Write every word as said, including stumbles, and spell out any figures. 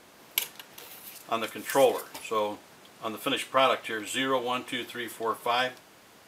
on the controller. So on the finished product here, zero, one, two, three, four, five,